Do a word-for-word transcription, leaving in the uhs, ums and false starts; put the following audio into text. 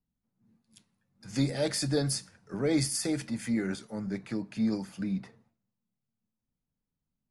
The accidents raised safety fears on the Kilkeel fleet.